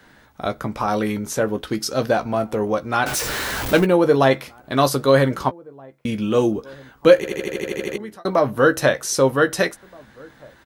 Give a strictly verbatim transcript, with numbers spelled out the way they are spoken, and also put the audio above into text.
uh, compiling several tweaks of that month or whatnot. Let me know what they like, and also go ahead and comment below. But we're talking about Vertex. So Vertex